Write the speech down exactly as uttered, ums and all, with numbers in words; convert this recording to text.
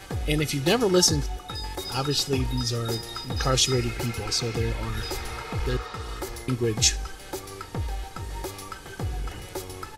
And if you've never listened, obviously these are incarcerated people, so there are their language